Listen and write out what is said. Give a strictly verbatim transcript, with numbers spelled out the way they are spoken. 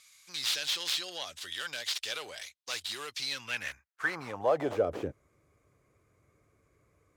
Essentials you'll want for your next getaway, like European linen, premium luggage option,